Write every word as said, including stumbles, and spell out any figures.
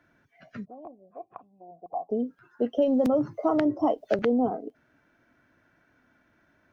However, Lizardati became the most common type of Denari.